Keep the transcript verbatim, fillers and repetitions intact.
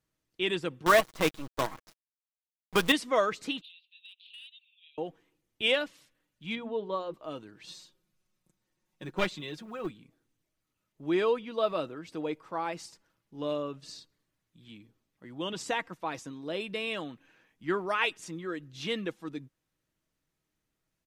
It is a breathtaking thought. But this verse teaches that they can and will if you will love others. And the question is, will you? Will you love others the way Christ loves you? Are you willing to sacrifice and lay down your rights and your agenda for the